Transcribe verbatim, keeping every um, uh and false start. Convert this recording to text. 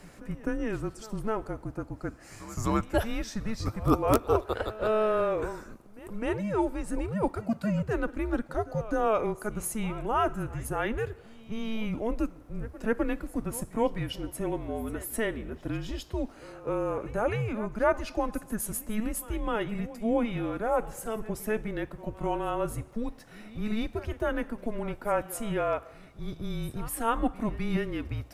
pitanje je zato što znam kako je tako kad diši, diši ti polako. Uh, meni je ovaj zanimljivo kako to ide, na primjer, kako da kada si mlad dizajner i onda treba nekako da se probiješ na celom, na sceni, na tržištu. Da li gradiš kontakte sa stilistima ili tvoj rad sam po sebi nekako pronalazi put ili ipak je ta neka komunikacija i, i, i samo probijanje bitno?